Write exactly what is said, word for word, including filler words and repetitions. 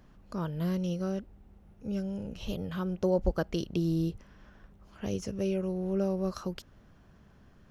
ก่อนหน้านี้ก็ยังเห็นทำตัวปกติดีใครจะไปรู้แล้วว่าเขา